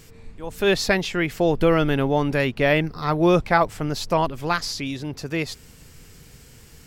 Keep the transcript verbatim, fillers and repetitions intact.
Your first century for Durham in a one-day game. Our workout from the start of last season to this.